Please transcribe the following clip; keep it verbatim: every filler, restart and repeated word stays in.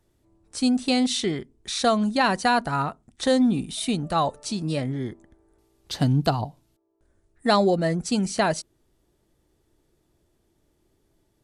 今天是圣亚加达真女殉道纪念日。晨祷，让我们静下心。